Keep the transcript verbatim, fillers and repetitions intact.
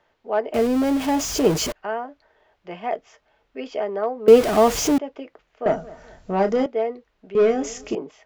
One element has changed are the hats, which are now made of synthetic fur rather than bear skins.